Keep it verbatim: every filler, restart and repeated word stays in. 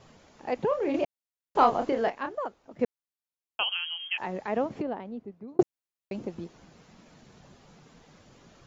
I don't really talk about it. Like I'm not okay. I I don't feel like I need to do something to be